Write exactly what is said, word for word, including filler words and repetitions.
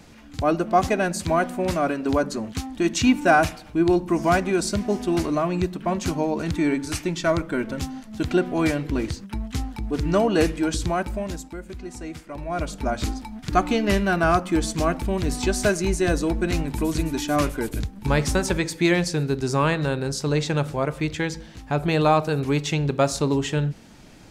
while the Pocket and smartphone are in the wet zone. To achieve that, we will provide you a simple tool allowing you to punch a hole into your existing shower curtain to clip Oyo in place. With no lid, your smartphone is perfectly safe from water splashes. Tucking in and out your smartphone is just as easy as opening and closing the shower curtain. My extensive experience in the design and installation of water features helped me a lot in reaching the best solution.